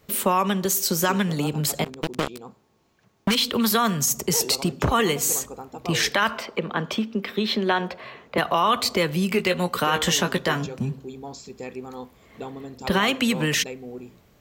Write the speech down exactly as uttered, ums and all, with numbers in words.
Formen des Zusammenlebens entwickelt. Nicht umsonst ist die Polis, die Stadt im antiken Griechenland, der Ort der Wiege demokratischer Gedanken. Drei Bibelstellen